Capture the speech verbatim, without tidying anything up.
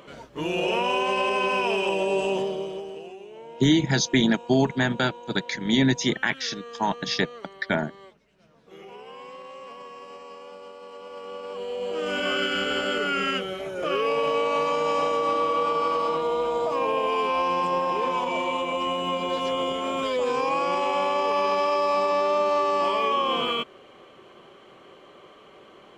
He has been a board member for the Community Action Partnership of Kern.